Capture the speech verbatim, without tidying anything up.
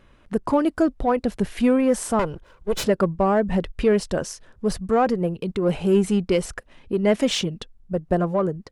The conical point of the furious sun, which like a barb had pierced us, was broadening into a hazy disk, inefficient but benevolent.